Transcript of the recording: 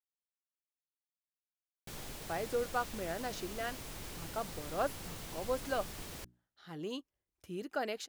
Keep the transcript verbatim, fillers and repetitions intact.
Y जोडपाक मेळनाशिल्ल्यान म्हाका बरोच धक्को बसलो. हालीं थीर कनॅक्शन